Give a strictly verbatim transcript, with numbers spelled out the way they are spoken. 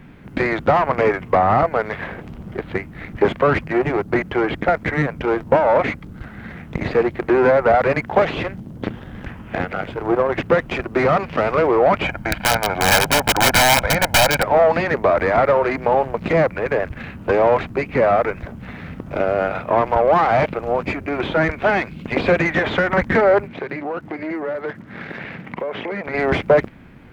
He's dominated by them, and it's the, his first duty would be to his country and to his boss. He said he could do that without any question. And I said, we don't expect you to be unfriendly. We want you to be friendly with labor, but we don't want anybody to own anybody. I don't even own my cabinet, and they all speak out and uh, are my wife, and won't you do the same thing? He said he just certainly could. Said he'd work with you rather closely, and he respected